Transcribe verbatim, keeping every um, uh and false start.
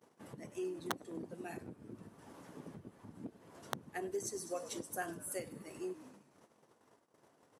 The angel told the man. And this is what your son said in the evening.